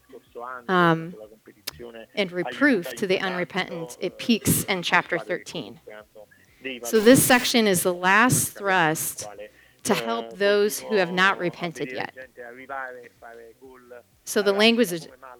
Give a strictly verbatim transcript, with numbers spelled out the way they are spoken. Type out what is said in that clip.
Um, and reproof to the unrepentant, it peaks in chapter thirteen. So this section is the last thrust to help those who have not repented yet. So the language is,